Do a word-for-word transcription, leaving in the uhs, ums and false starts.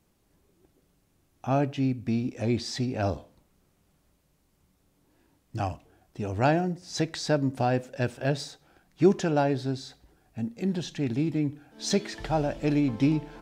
R G B A C L. Now, the Orion six seventy-five F S utilizes an industry-leading six-color L E D